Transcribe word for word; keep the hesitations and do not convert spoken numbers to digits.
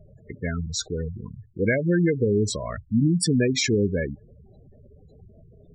down to square one. Whatever your goals are, you need to make sure that